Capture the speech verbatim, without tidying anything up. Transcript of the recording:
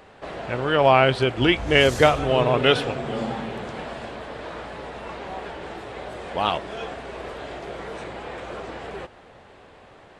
and realize that Leake may have gotten one on this one. Wow.